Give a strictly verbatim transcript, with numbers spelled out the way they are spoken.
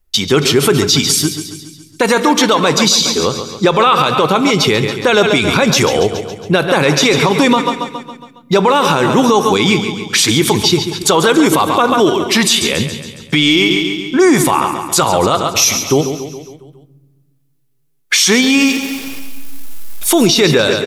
喜得直愤的祭司。大家都知道麦基喜德，亚伯拉罕到他面前带了饼和酒，那带来健康，对吗？亚伯拉罕如何回应？十一奉献，早在律法颁布之前，比律法早了许多。十一奉献的